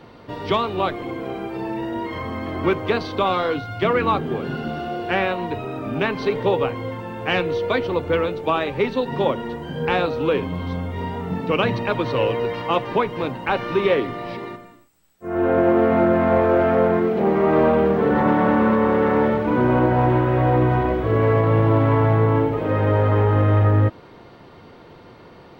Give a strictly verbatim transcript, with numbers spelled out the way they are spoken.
John Larkin, with guest stars Gary Lockwood and Nancy Kovac, and special appearance by Hazel Court as Liz. Tonight's episode, Appointment at Liège.